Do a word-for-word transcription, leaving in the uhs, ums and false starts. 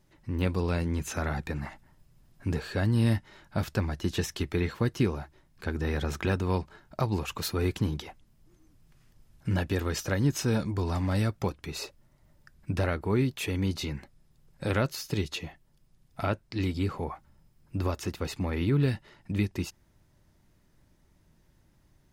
Не было ни царапины. Дыхание автоматически перехватило, когда я разглядывал обложку своей книги. На первой странице была моя подпись. «Дорогой Чжэми Джин, рад встрече. От Ли Гихо. двадцать восьмого июля две тысячи